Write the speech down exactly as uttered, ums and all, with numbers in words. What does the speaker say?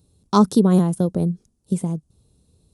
I'll keep my eyes open, he said.